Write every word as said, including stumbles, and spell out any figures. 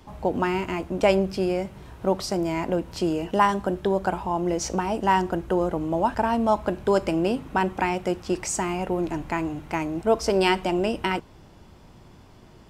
cụ má ai danh chia rục sanh nhà đôi chia lang con tua cờ hòm lưỡi sái lang con tua rồng máu cái mọc con tua tiếng ní ban prai tới chiếc sai ruồi ẳng cành cành rục sanh nhà tiếng ní ai